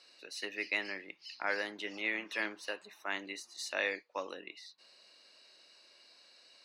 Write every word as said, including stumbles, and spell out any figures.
Specific energy are the engineering terms that define these desired qualities.